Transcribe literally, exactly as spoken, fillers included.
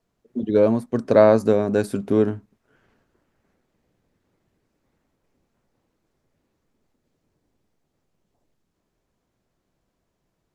digamos, por trás da, da estrutura.